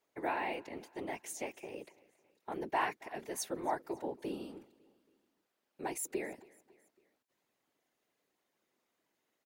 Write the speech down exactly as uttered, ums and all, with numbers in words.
I ride into the next decade on the back of this remarkable being, my spirit.